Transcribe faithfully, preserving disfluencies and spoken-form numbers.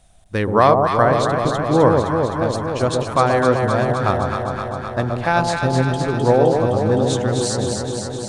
They rob Christ of his glory as the justifier of mankind, and cast him into the role of a minister of sin.